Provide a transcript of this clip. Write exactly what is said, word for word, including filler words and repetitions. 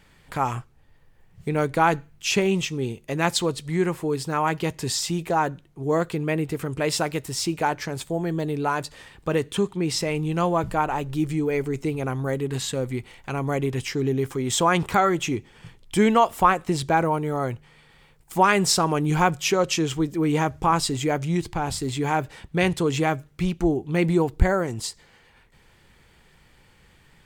You know, God changed me. And that's what's beautiful is now I get to see God work in many different places. I get to see God transforming many lives. But it took me saying, you know what, God, I give you everything and I'm ready to serve you and I'm ready to truly live for you. So I encourage you, do not fight this battle on your own. Find someone. You have churches with, where you have pastors, you have youth pastors, you have mentors, you have people, maybe your parents.